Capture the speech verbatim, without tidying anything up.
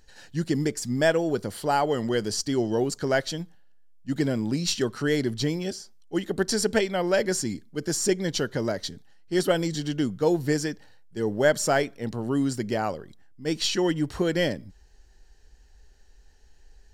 You can mix metal with a flower and wear the Steel Rose collection. You can unleash your creative genius, or you can participate in our legacy with the Signature collection. Here's what I need you to do. Go visit their website and peruse the gallery. Make sure you put in